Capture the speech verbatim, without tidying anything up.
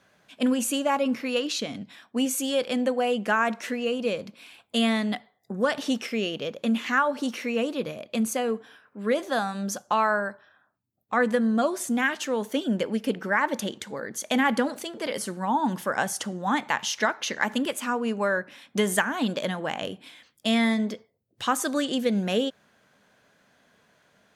And we see that in creation. We see it in the way God created and what he created and how he created it. And so rhythms are, are the most natural thing that we could gravitate towards. And I don't think that it's wrong for us to want that structure. I think it's how we were designed in a way, and possibly even made.